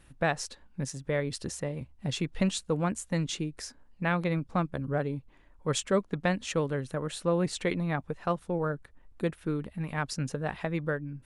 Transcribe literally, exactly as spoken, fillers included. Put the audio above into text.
Best, Missus Bear used to say, as she pinched the once thin cheeks, now getting plump and ruddy, or stroked the bent shoulders that were slowly straightening up with healthful work, good food, and the absence of that heavy burden